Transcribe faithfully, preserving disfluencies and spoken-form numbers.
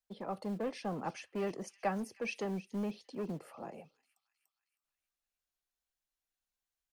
sich auf dem Bildschirm abspielt, ist ganz bestimmt nicht jugendfrei.